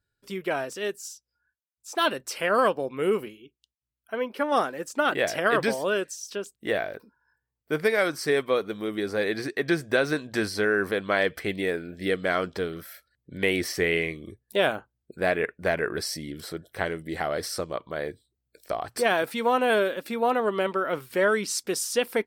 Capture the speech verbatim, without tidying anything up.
with you guys. It's it's not a terrible movie. I mean, come on, it's not yeah, terrible. It just, it's just yeah. The thing I would say about the movie is that it just, it just doesn't deserve, in my opinion, the amount of naysaying yeah. that it that it receives. Would kind of be how I sum up my thought. Yeah, if you wanna if you wanna remember a very specific